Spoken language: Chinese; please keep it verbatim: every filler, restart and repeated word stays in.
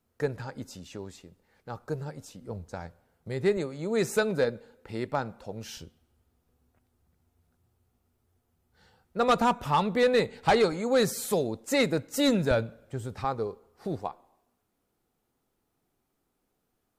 跟他一起修行，然后跟他一起用斋，每天有一位僧人陪伴同时。那么他旁边呢，还有一位守戒的近人，就是他的护法。